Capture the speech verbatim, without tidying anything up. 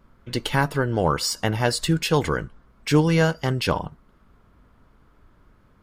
to Catherine Morse and has two children, Julia and John.